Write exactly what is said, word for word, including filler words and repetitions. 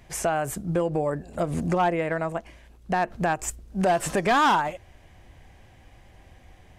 size billboard of Gladiator, and I was like, that that's that's the guy.